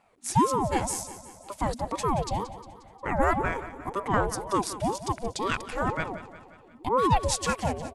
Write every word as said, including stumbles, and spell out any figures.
Seeing this, the first opportunity, Miranda, with the clouds of gift speech dignity had come, immediately struck him